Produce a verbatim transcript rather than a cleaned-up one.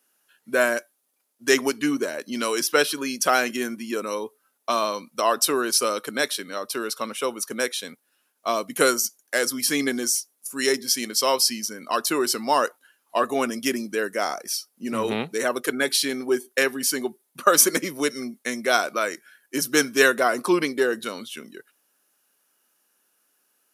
that they would do that, you know, especially tying in the, you know, um, the Arturas uh, connection, the Arturas Karnisovas connection, uh, because as we've seen in this free agency in this offseason, Arturas and Mark are going and getting their guys. You know, mm-hmm. they have a connection with every single person they went and, and got. Like, it's been their guy, including Derek Jones Junior